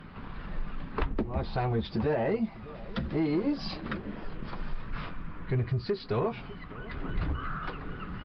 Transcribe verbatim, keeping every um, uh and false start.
My sandwich today is going to consist of